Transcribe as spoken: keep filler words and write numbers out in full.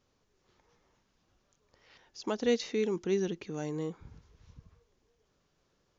смотреть фильм призраки войны